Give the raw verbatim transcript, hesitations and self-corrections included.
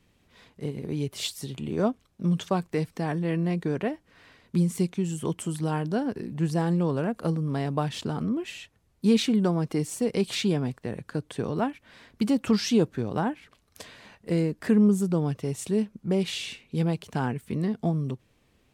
e, yetiştiriliyor. Mutfak defterlerine göre bin sekiz yüz otuzlarda düzenli olarak alınmaya başlanmış. Yeşil domatesi ekşi yemeklere katıyorlar. Bir de turşu yapıyorlar. E, kırmızı domatesli beş yemek tarifini on